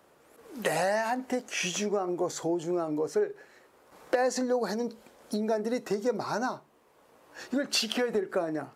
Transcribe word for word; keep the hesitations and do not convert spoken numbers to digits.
내한테 귀중한 것, 소중한 것을 뺏으려고 하는 인간들이 되게 많아. 이걸 지켜야 될 거 아니야.